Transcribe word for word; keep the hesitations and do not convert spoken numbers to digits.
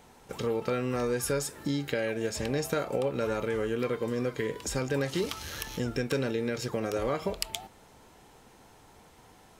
rebotar en una de esas y caer ya sea en esta o la de arriba. Yo les recomiendo que salten aquí e intenten alinearse con la de abajo.